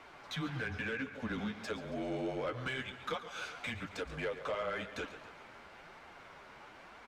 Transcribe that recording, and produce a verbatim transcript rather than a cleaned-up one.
tí ó nandira kule wita wo Amerika kinu tamyaka itatu